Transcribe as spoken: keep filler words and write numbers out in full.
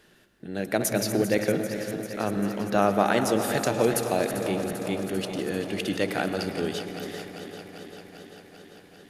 eine ganz, ganz hohe Decke. Ähm, und da war ein so ein fetter Holzbalken, ging, ging durch, die, äh, durch die Decke einmal so durch.